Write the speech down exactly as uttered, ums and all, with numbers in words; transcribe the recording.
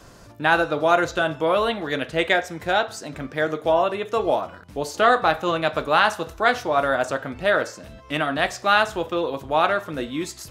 Now that the water's done boiling, we're gonna take out some cups and compare the quality of the water. We'll start by filling up a glass with fresh water as our comparison. In our next glass, we'll fill it with water from the used